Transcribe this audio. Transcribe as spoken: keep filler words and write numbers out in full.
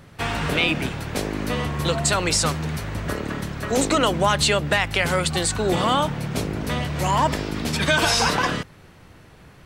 Maybe. Look, tell me something. Who's gonna watch your back at Hurston School, huh? Rob?